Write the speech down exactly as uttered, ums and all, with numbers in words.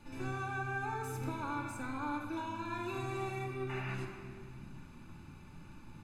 The sparks are flying.